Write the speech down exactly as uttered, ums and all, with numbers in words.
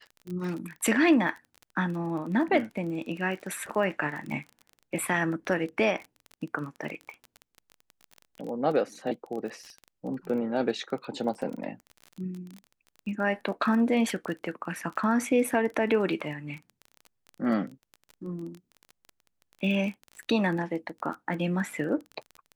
うん、間違いない。あの鍋っうん。てね、意外とすごいからね。野菜も取れて、肉も取れて。もう鍋は最高です。本当に鍋しか勝ちませんね。うん、意外と完全食っていうかさ、完成された料理だよね。うん。うん。えー、好きな鍋とかあります？